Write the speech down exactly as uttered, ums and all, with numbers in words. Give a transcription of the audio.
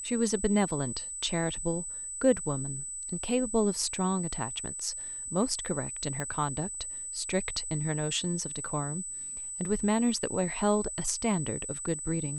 She was a benevolent, charitable, good woman, and capable of strong attachments, most correct in her conduct, strict in her notions of decorum, and with manners that were held a standard of good breeding.